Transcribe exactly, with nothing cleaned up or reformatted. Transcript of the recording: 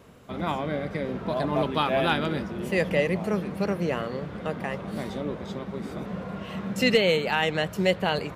No, vabbè, che un po' no, che non lo parlo, dai, vabbè. Sì, ok, riproviamo. Ok. Dai, Gianluca, ce la puoi fare. Today I met Metal